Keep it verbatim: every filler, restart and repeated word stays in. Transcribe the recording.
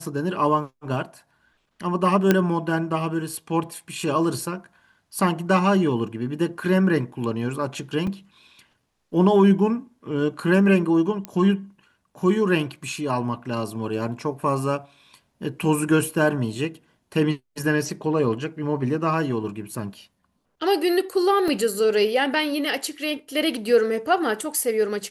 nasıl denir? Avantgard. Ama daha böyle modern, daha böyle sportif bir şey alırsak sanki daha iyi olur gibi. Bir de krem renk kullanıyoruz, açık renk. Ona uygun, e, krem renge uygun koyu koyu renk bir şey almak lazım oraya. Yani çok fazla e, tozu göstermeyecek. Temizlemesi kolay olacak bir mobilya daha iyi olur gibi sanki. Ama günlük kullanmayacağız orayı. Yani ben yine açık renklere gidiyorum hep ama çok seviyorum açık